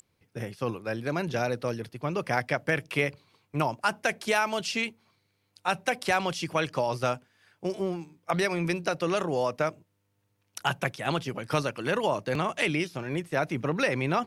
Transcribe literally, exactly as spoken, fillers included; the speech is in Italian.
devi solo dargli da mangiare, toglierti quando cacca, perché no, attacchiamoci, attacchiamoci qualcosa. Un, un, abbiamo inventato la ruota, attacchiamoci qualcosa con le ruote, no? E lì sono iniziati i problemi, no?